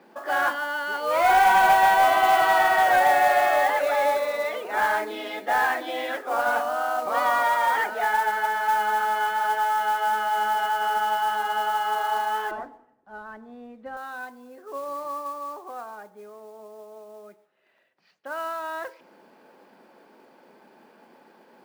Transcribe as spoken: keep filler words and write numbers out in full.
Стас